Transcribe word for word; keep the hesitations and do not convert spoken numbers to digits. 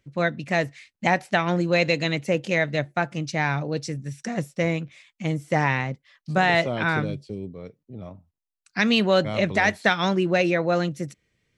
support because that's the only way they're going to take care of their fucking child, which is disgusting and sad. But um, to that too, but you know, I mean, well, God if bless. That's the only way you're willing to